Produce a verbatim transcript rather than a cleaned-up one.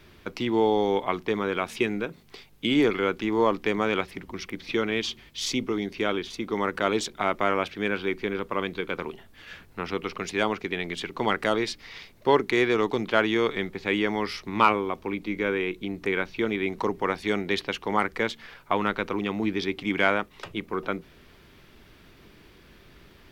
relativo al tema de la Hacienda y el relativo al tema de las circunscripciones, sí provinciales, sí comarcales, a, para las primeras elecciones al Parlamento de Cataluña. Nosotros consideramos que tienen que ser comarcales porque, de lo contrario, empezaríamos mal la política de integración y de incorporación de estas comarcas a una Cataluña muy desequilibrada y, por lo tanto,